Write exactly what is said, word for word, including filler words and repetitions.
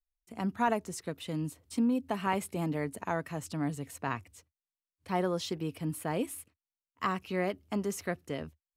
and product descriptions to meet the high standards our customers expect. Titles should be concise, accurate, and descriptive